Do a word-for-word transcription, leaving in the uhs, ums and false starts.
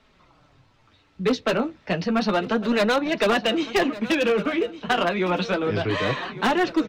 Ves per on? Que ens hem assabentat d'una nòvia que va tenir en Pedro Ruiz a Ràdio Barcelona. És veritat. Ara escoltem